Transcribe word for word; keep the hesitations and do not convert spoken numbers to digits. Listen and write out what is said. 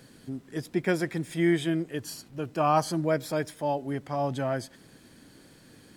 It's because of confusion. It's the Dawson website's fault. We apologize.